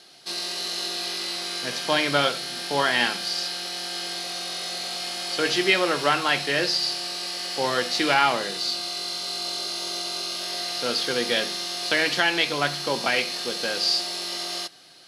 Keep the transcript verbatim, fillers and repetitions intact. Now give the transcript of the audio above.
It's pulling about four amps. So it should be able to run like this for two hours. So it's really good. So I'm going to try and make an electrical bike with this.